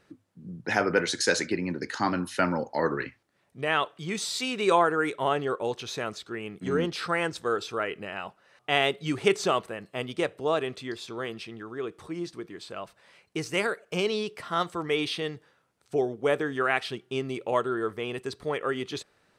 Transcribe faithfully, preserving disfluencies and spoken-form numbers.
have a better success at getting into the common femoral artery. Now, you see the artery on your ultrasound screen. You're mm. in transverse right now, and you hit something, and you get blood into your syringe, and you're really pleased with yourself. Is there any confirmation for whether you're actually in the artery or vein at this point, or are you just